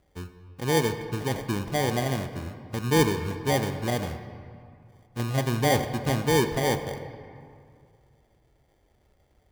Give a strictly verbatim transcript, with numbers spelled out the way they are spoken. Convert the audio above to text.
in order to possess the entire anonymity, had murdered his brother Vladimir, and having thus become very powerful.